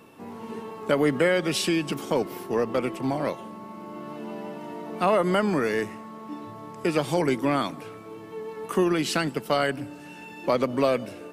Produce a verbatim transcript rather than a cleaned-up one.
that we bear the seeds of hope for a better tomorrow. Our memory is a holy ground, cruelly sanctified by the blood